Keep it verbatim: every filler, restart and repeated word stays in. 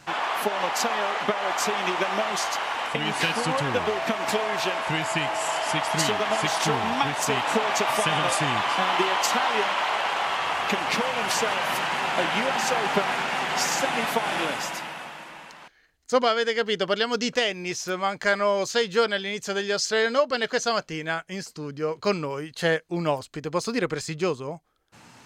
For Matteo Berrettini, the most incredible conclusion three six, six three, to the most dramatic quarter-final. And the Italian can call himself a U S Open semi-finalist. Insomma, avete capito, parliamo di tennis, mancano sei giorni all'inizio degli Australian Open e questa mattina in studio con noi c'è un ospite, posso dire prestigioso?